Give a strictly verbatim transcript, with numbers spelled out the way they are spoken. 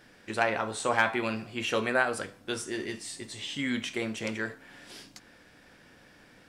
Because I, I was so happy when he showed me that. I was like, this it's it's a huge game changer.